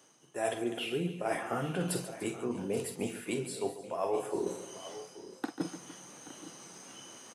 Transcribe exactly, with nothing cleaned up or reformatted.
That victory by hundreds of people makes me feel so powerful.